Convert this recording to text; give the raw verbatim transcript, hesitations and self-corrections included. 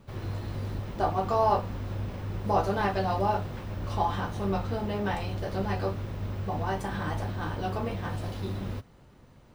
แต่ว่าก็บอกเจ้านายไปแล้วว่าขอหาคนมาเพิ่มได้ไหมแต่เจ้านายก็บอกว่าจะหาจะหาแล้วก็ไม่หาสักที